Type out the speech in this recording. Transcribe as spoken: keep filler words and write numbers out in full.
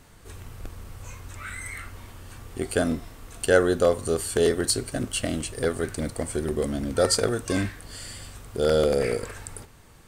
You can get rid of the favorites, you can change everything with configurable menu. That's everything. The